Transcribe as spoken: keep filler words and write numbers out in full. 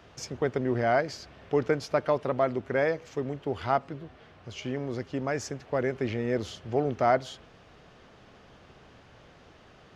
cinquenta mil reais. Importante destacar o trabalho do CREA, que foi muito rápido. Nós tínhamos aqui mais de cento e quarenta engenheiros voluntários